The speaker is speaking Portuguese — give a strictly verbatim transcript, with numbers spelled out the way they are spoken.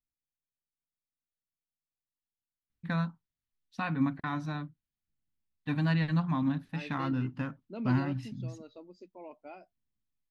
Aquela, sabe, uma casa de alvenaria normal, não é Ah, fechada, entendi. até Não, mas lá ela em cima, funciona, assim. é só você colocar.